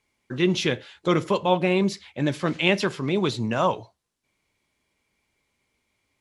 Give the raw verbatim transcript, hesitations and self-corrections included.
Didn't you go to football games? And the from answer for me was no.